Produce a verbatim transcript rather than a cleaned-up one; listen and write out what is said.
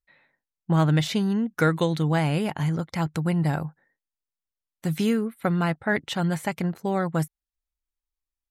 While the machine gurgled away, I looked out the window. The view from my perch on the second floor was